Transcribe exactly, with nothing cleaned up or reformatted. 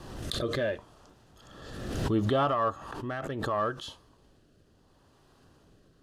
Okay, we've got our mapping cards.